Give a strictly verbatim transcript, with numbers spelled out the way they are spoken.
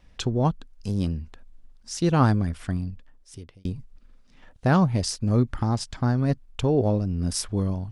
To what end? Said I, my friend, said he, thou hast no pastime at all in this world.